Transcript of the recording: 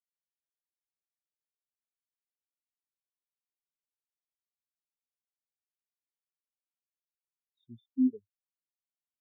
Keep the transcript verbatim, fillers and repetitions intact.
Suspiro.